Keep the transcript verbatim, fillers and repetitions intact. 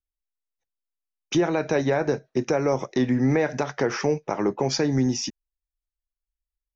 Pierre Lataillade est alors élu maire d'Arcachon par le conseil municipal.